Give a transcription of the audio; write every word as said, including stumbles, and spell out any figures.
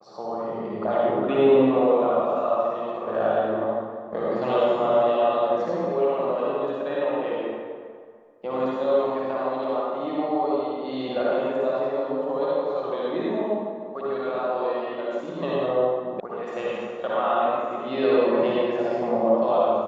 sobre Kylo Ren o la basada así en hechos reales, ¿no? Creo que son las que más me llaman la atención. Y bueno, cuando hay un estreno que, que un estreno que está muy llamativo y, y la gente está haciendo mucho eco sobre el mismo, pues yo trato de ir al cine, no puede ser extremadamente seguido, ¿me entiendes? Así como con todas las